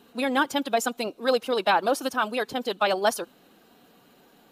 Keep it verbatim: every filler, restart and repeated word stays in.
we are not tempted by something really purely bad. Most of the time, we are tempted by a lesser